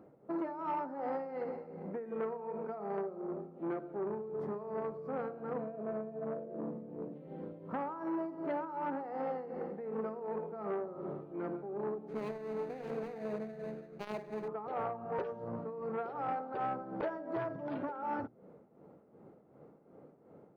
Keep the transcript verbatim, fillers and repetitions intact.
क्या है दिलों का न पूछो सनम, हाल क्या है दिलों का न पूछो, आपका मुस्कुराना गजब था।